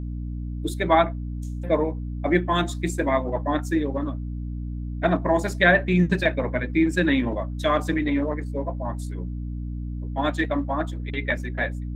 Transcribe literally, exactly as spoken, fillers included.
उसके बाद करो, अब ये पांच किससे भाग होगा, पांच से ही होगा ना, है ना। प्रोसेस क्या है, तीन से चेक करो पहले, तीन से नहीं होगा, चार से भी नहीं होगा, किससे होगा, पांच से होगा। तो पांच एकम पांच, एक ऐसे का ऐसे।